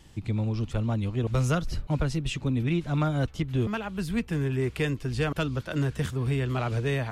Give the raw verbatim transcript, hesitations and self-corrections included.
كما موجود في ألمانيا وغيره. بنزرت اون برانسيب باش يكون بريد اما تيب دو. ملعب زويتن اللي كانت الجامعه طلبت انها تاخذه هي الملعب هذايا